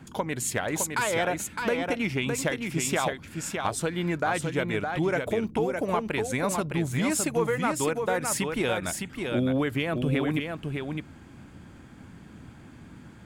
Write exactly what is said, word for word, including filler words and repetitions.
comerciais, comerciais a era, a da, era inteligência da inteligência artificial. artificial. A solenidade, a solenidade de, abertura de abertura contou com a presença, com a presença do vice-governador, vice-governador Darcy Piana. O evento o reúne... Evento reúne